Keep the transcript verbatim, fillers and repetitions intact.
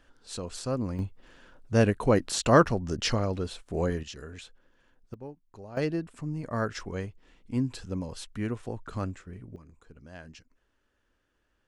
so suddenly that it quite startled the childish voyagers. The boat glided from the archway into the most beautiful country one could imagine.